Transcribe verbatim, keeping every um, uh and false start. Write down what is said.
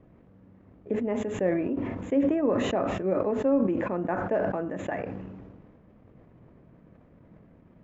If necessary, safety workshops will also be conducted on the site.